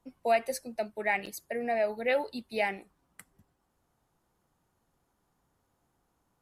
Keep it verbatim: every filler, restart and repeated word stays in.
Poetes contemporanis, per a una veu greu i piano.